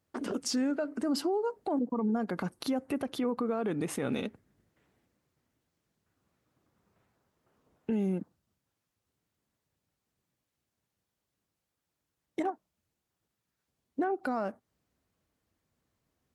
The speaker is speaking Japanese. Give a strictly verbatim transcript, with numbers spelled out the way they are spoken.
あと中学、でも小学校の頃もなんか楽器やってた記憶があるんですよね。ええ。いや、なんか、